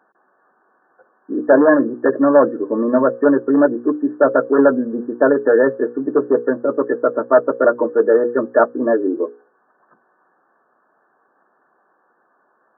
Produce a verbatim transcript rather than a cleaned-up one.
Italiani di tecnologico, come innovazione prima di tutti è stata quella del digitale terrestre e subito si è pensato che è stata fatta per la Confederation Cup in arrivo.